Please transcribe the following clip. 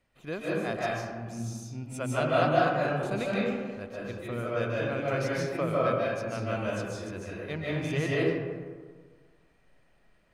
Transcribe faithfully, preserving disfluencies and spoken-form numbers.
at Zananda Clinic, that info, that email address info at zananda dot z z m z